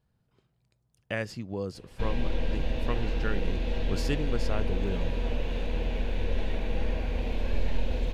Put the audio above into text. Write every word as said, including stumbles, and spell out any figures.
as he was from the, from his journey, was sitting beside the wheel.